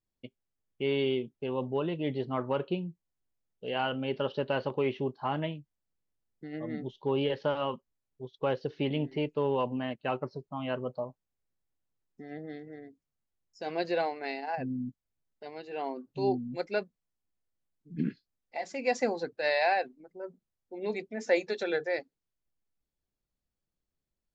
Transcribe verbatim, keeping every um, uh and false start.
कि फिर वो बोले कि इट इज़ नॉट वर्किंग। तो यार मेरी तरफ से तो ऐसा कोई इशू था नहीं। हम्म अब हम्म उसको ही ऐसा उसको ऐसे फीलिंग हम्म थी, तो अब मैं क्या कर सकता हूँ यार, बताओ। हम्म हम्म हम्म, समझ रहा हूँ मैं यार। हम्म। समझ रहा हूँ तो हम्म। मतलब ऐसे कैसे हो सकता है यार, मतलब तुम लोग इतने सही तो चल रहे थे।